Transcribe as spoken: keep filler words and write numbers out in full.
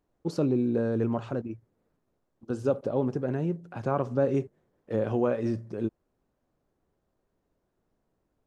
توصل لل- للمرحله دي. بالظبط، اول ما تبقى نايب هتعرف بقى ايه. آه، هو